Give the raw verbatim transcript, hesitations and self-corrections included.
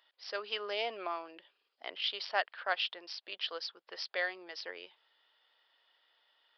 So he lay and moaned, and she sat crushed and speechless with despairing misery.